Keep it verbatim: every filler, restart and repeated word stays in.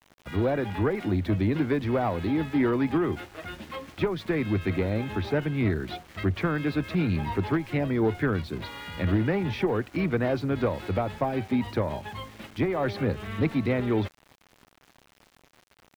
who added greatly to the individuality of the early group. Joe stayed with the gang for seven years, returned as a teen for three cameo appearances, and remained short even as an adult, about five feet tall. J R. Smith, Mickey Daniels.